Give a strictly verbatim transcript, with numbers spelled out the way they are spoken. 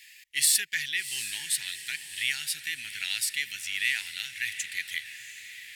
اس سے پہلے وہ نو سال تک ریاست مدراس کے وزیر اعلیٰ رہ چکے تھے۔